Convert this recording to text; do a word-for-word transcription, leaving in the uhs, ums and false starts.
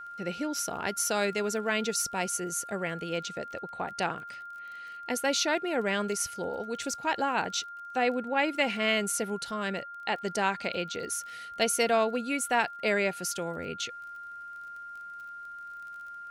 to the hillside, so there was a range of spaces around the edge of it that were quite dark. As they showed me around this floor, which was quite large, they would wave their hands several times at, at the darker edges. They said, oh, we use that area for storage.